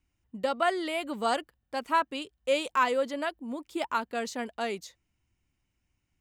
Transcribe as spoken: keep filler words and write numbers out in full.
Double लेग work, तथापि, एहि आयोजनक मुख्य आकर्षण अछि।